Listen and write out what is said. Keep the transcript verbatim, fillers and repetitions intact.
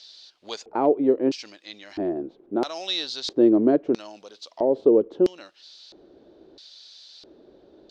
without your instrument in your hands. Not only is this thing a metronome, but it's also a tuner.